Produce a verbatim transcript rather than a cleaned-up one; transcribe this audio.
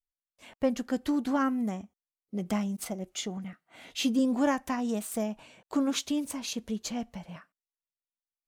Pentru că Tu, Doamne, ne dai înțelepciunea și din gura Ta iese cunoștința și priceperea.